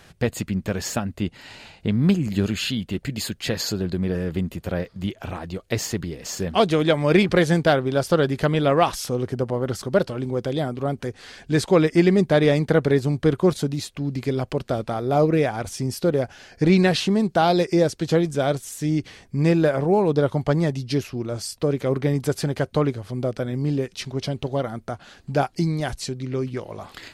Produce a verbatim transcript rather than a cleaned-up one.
pezzi più interessanti e meglio riusciti e più di successo del duemilaventitré di Radio S B S. Oggi vogliamo ripresentarvi la storia di Camilla Russell, che dopo aver scoperto la lingua italiana durante le scuole elementari ha intrapreso un percorso di studi che l'ha portata a laurearsi in storia rinascimentale e a specializzarsi nel ruolo della Compagnia di Gesù, la storica organizzazione cattolica fondata nel millecinquecentoquaranta da Ignazio di Loyola.